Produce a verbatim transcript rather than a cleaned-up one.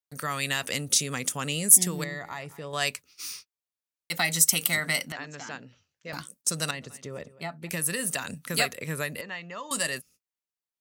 growing up into my twenties mm-hmm. to where I feel like if I just take care of it, then it's done. done. Yeah. yeah. So then I just do it. Yep. Because it is done. Because yep. I, because I, and I know that it's